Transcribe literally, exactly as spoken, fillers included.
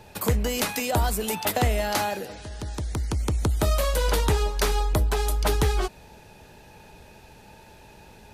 खुद इतिहास लिखा यार।